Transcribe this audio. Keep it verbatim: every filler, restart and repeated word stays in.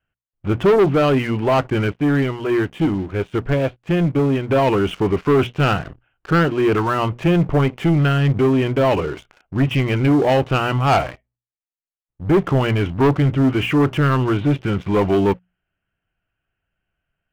The total value locked in Ethereum Layer two has surpassed ten billion dollars for the first time, currently at around ten point two nine billion dollars, reaching a new all-time high. Bitcoin has broken through the short-term resistance level of